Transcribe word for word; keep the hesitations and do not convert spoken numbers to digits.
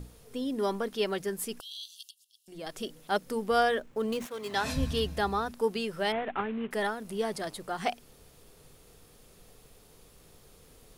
तीन नवंबर की इमरजेंसी लिया थी। अक्टूबर उन्नीस सौ निन्यानवे के इकदामात को भी गैर आईनी करार दिया जा चुका है।